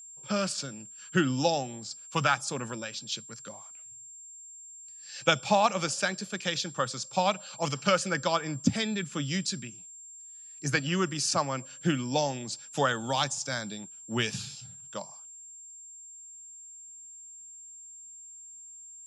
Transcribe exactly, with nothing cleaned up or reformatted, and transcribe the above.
person who longs for that sort of relationship with God. That part of the sanctification process, part of the person that God intended for you to be, is that you would be someone who longs for a right standing with God.